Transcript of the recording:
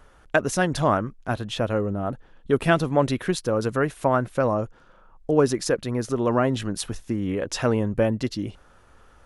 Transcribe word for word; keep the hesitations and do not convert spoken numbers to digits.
At the same time, added Chateau Renard, your Count of Monte Cristo is a very fine fellow, always accepting his little arrangements with the Italian banditti.